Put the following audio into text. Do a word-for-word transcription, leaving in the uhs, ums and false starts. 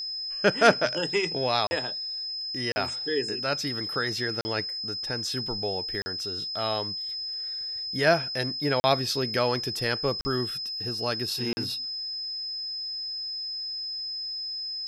Wow. Yeah. Yeah. That's crazy. That's even crazier than like the ten Super Bowl appearances. Um, yeah. And, you know, obviously going to Tampa proved his legacy mm-hmm. is